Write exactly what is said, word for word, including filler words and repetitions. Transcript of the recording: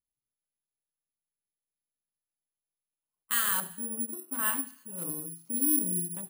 Ah, foi muito fácil. Sim, tá